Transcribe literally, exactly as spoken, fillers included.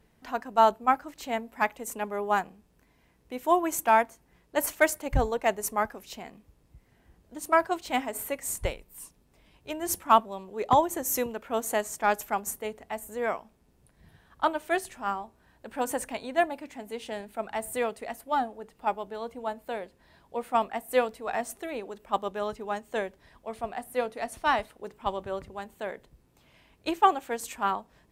Talk about Markov chain practice number one. Before we start, let's first take a look at this Markov chain. This Markov chain has six states. In this problem, we always assume the process starts from state S zero. On the first trial, the process can either make a transition from S zero to S one with probability one-third, or from S zero to S three with probability one-third, or from S zero to S five with probability one-third. If on the first trial,